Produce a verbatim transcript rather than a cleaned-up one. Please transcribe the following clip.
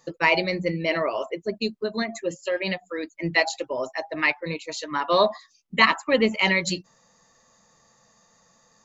with vitamins and minerals. It's like the equivalent to a serving of fruits and vegetables at the micronutrition level. That's where this energy